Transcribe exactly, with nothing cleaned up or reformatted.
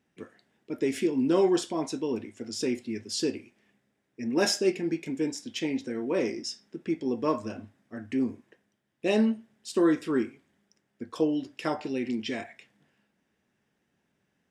but they feel no responsibility for the safety of the city. Unless they can be convinced to change their ways, the people above them are doomed. Then, story three, the cold, calculating Jack.